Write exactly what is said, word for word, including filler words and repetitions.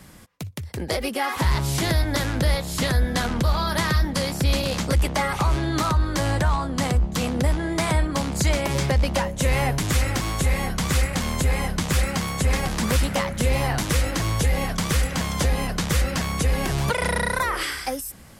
Baby got passion, ambition, 난 보란 듯이 Look at that 온몸으로 느끼는 내 몸짓 Baby got drip, drip, drip, drip, drip, drip, drip Baby got drip, drip, drip, drip, drip, drip, drip Ace